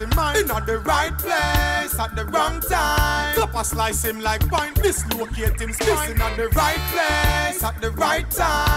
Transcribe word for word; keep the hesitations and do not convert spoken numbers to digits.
mind at the right place at the wrong time. Top a slice him like pint, dislocate him spine. At the right place at the right time.